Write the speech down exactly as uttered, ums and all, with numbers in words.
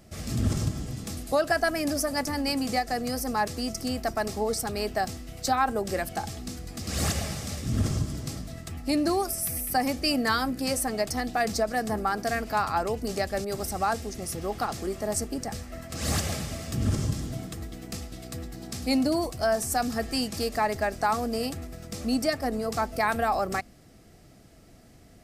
कोलकाता में हिंदू संगठन ने मीडिया कर्मियों से मारपीट की, तपन घोष समेत चार लोग गिरफ्तार। हिंदू सहिति नाम के संगठन पर जबरन धर्मांतरण का आरोप, मीडिया कर्मियों को सवाल पूछने से रोका, पूरी तरह से पीटा। हिंदू समहति के कार्यकर्ताओं ने मीडिया कर्मियों का कैमरा और माइक